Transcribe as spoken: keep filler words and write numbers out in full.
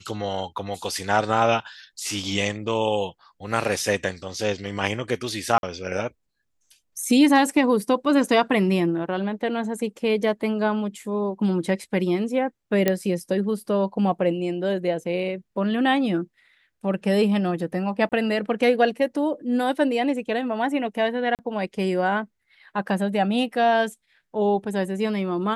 como, como cocinar nada siguiendo una receta. Entonces, me imagino que tú sí sabes, ¿verdad? Sí, sabes que justo pues estoy aprendiendo. Realmente no es así que ya tenga mucho, como mucha experiencia, pero sí estoy justo como aprendiendo desde hace, ponle un año, porque dije, no, yo tengo que aprender, porque igual que tú, no defendía ni siquiera a mi mamá, sino que a veces era como de que iba a casas de amigas, o pues a veces iba a mi mamá,